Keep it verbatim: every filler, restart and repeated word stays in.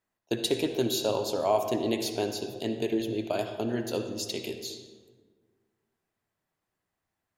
The tickets themselves are often inexpensive, and bidders may buy hundreds of these tickets.